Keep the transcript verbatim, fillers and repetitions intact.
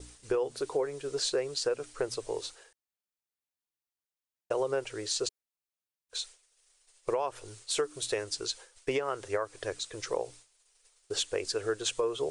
built according to the same set of principles, elementary systems, but often circumstances beyond the architect's control. The space at her disposal